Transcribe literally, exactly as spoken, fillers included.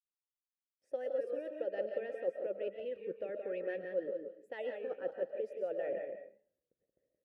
ছয় বছৰত প্ৰদান কৰা চক্ৰবৃদ্ধিৰ সুতৰ পৰিমাণ হ'ল চাৰিশ আঠত্ৰিশ ডলাৰ।